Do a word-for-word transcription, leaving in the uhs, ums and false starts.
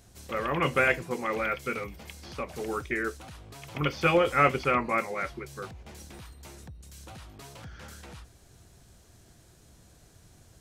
Whatever, I'm gonna back and put my last bit of stuff to work here. I'm gonna sell it. I've decided I'm buying the last Whisper.